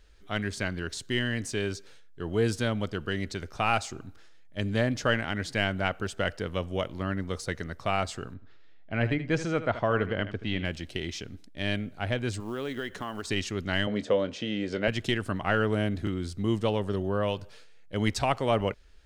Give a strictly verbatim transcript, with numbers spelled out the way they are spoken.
understand their experiences, their wisdom, what they're bringing to the classroom, and then trying to understand that perspective of what learning looks like in the classroom. And I think this is at the heart of empathy in education. And I had this really great conversation with Naomi Tolan. She's an educator from Ireland who's moved all over the world. And we talk a lot about